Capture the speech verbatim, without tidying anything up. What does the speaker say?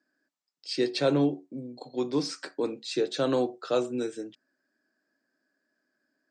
Tschetschanow-Grodusk und Tschetschanow-Krasne sind